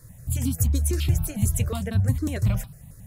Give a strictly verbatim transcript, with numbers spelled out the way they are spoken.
пятидесяти пяти — шестидесяти квадратных метров.